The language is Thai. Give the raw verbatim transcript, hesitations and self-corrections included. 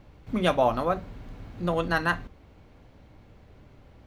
มึงอย่าบอกนะว่าโน้ตนั้นอะ